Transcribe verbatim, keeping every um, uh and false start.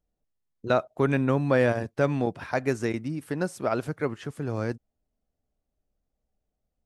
لا، كون ان هم يهتموا بحاجة زي دي، في ناس على فكرة بتشوف الهوايات